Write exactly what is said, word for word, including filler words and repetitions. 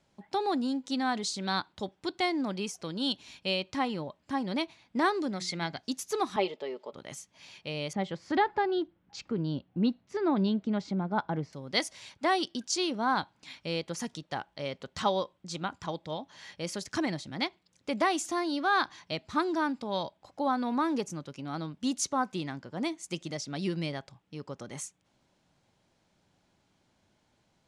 最も人気のある島トップじゅうのリストに、えー、タイをタイのね南部の島がいつつも入るということです。えー、最初スラタニ地区にみっつの人気の島があるそうです。だいいちいは、えー、とさっき言った、えー、とタオ島タオ島、えー、そして亀の島ね。でだいさんいは、えー、パンガン島。ここはあの満月の時のあのビーチパーティーなんかがね素敵だし、まあ、有名だということです。